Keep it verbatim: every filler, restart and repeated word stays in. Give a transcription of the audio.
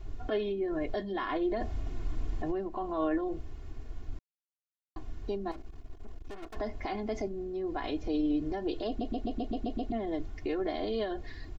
copy rồi in lại gì đó, là nguyên một con người luôn. Khi mà tới khả năng tái sinh như vậy thì nó bị ép ép ép ép ép ép ép nó là kiểu để